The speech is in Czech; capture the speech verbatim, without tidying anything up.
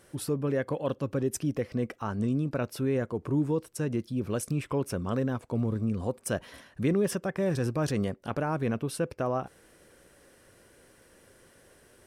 Působil jako ortopedický technik a nyní pracuje jako průvodce dětí v lesní školce Malina v Komorní Lhotce. Věnuje se také řezbařině a právě na to se ptala